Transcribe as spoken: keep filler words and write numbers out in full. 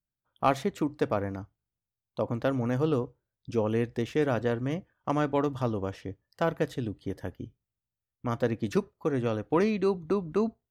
আর সে ছুটতে পারে না। তখন তার মনে হলো, জলের দেশে রাজার মেয়ে আমায় বড় ভালোবাসে, তার কাছে লুকিয়ে থাকি। মাতারি কি ঝুপ করে জলে পড়েই ডুব ডুব ডুব